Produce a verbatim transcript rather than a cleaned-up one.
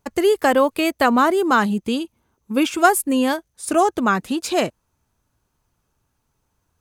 ખાતરી કરો કે તમારી માહિતી વિશ્વસનીય સ્રોતમાંથી છે.